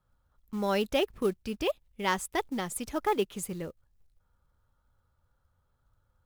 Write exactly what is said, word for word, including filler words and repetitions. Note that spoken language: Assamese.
মই তাইক ফূৰ্তিতে ৰাস্তাত নাচি থকা দেখিছিলোঁ।